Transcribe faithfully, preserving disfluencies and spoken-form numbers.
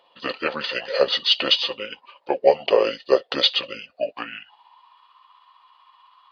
that everything has its destiny, but one day that destiny will be